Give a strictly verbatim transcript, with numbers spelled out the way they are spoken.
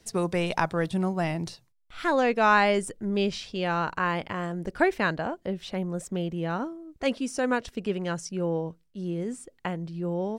will be Aboriginal land. Hello guys, Mish here. I am the co-founder of Shameless Media. Thank you so much for giving us your ears and your